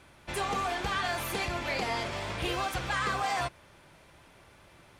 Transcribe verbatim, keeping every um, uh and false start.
Don't light a cigarette. He wants a fire well.